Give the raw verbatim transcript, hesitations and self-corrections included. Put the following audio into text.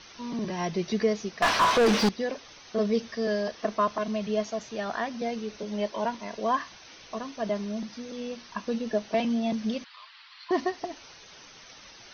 Nggak ada juga sih Kak. Aku jujur lebih ke terpapar media sosial aja gitu. Ngeliat orang kayak, wah orang pada nge-gym, aku juga pengen gitu.